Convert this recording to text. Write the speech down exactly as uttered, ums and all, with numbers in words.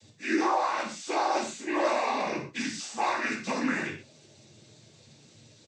You are so small, it's funny to me.